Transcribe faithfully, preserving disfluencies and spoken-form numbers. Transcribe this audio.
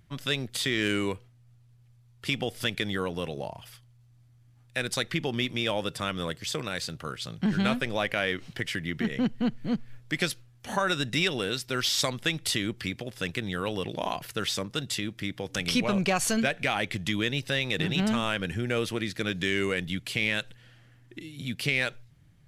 something to people thinking you're a little off. And it's like people meet me all the time and they're like, you're so nice in person. Mm-hmm. You're nothing like I pictured you being. Because part of the deal is there's something to people thinking you're a little off. There's something to people thinking, keep well, them guessing. That guy could do anything at mm-hmm. any time and who knows what he's going to do. And you can't, you can't